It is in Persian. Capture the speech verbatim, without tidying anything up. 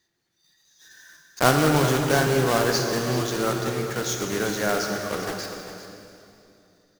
سم موجود در این وایرس ضمن موجودات میکروسکوپی را جذب می‌کند.